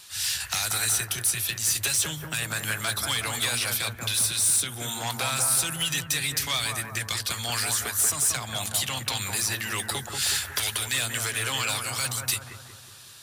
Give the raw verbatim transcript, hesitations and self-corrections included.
Adresser toutes ses félicitations à Emmanuel Macron et l'engage à faire de ce second mandat celui des territoires et des départements. Je souhaite sincèrement qu'il entende les élus locaux pour donner un nouvel élan à la ruralité.